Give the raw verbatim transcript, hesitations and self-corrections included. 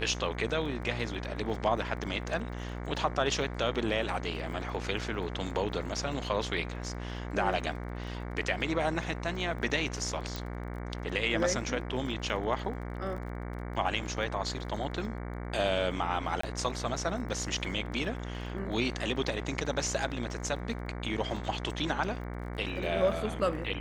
قشطه وكده، ويتجهز ويتقلبوا في بعض لحد ما يتقل، وتحط عليه شويه توابل اللي هي العاديه، ملح وفلفل وتوم باودر مثلا، وخلاص ويجهز. ده على جنب. بتعملي بقى الناحيه التانيه بدايه الصلصه، اللي هي مثلا شويه توم يتشوحوا اه وعليهم شويه عصير طماطم آه مع معلقه صلصه مثلا، بس مش كميه كبيره، مم. ويتقلبوا تقليبتين كده، بس قبل ما تتسبك يروحوا محطوطين على ال- اللي هو الصوص الابيض.